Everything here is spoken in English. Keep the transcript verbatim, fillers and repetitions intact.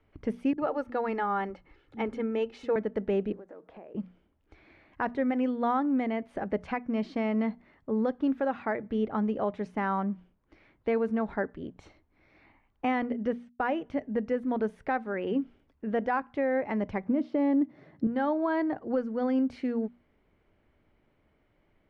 to see what was going on and to make sure that the baby was okay. After many long minutes of the technician looking for the heartbeat on the ultrasound, there was no heartbeat. And despite the dismal discovery, the doctor and the technician, no one was willing to